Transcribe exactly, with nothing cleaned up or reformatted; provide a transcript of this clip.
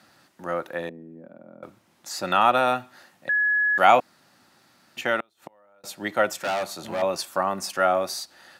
wrote a uh, sonata, a Strauss concertos for us, Richard Strauss as well as Franz Strauss.